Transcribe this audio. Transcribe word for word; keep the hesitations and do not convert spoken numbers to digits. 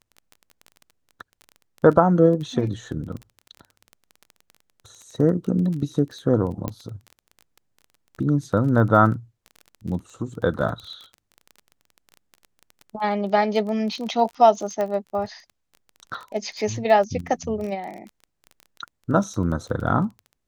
Ve ben böyle bir şey düşündüm. Sevgilinin biseksüel olması bir insanı neden mutsuz eder? Yani bence bunun için çok fazla sebep var. Açıkçası birazcık katıldım yani. Nasıl mesela?